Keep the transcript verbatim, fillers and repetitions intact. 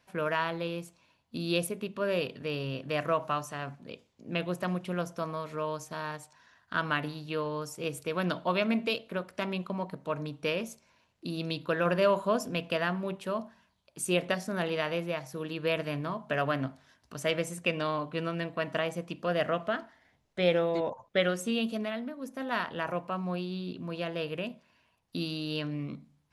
florales y ese tipo de, de, de ropa, o sea, de- me gustan mucho los tonos rosas, amarillos, este, bueno, obviamente creo que también como que por mi tez y mi color de ojos me queda mucho ciertas tonalidades de azul y verde, ¿no? Pero bueno, pues hay veces que no, que uno no encuentra ese tipo de ropa, Sí, pero, pero sí, en general me gusta la, la ropa muy, muy alegre y, mm,